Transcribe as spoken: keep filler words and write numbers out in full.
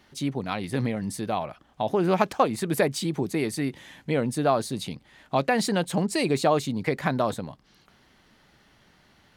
基普哪里，这没有人知道了，哦，或者说他到底是不是在基普，这也是没有人知道的事情，哦，但是呢，从这个消息你可以看到什么？